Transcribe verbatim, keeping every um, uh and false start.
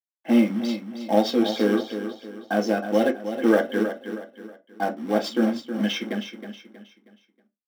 Hames also served as athletic director at Western Michigan.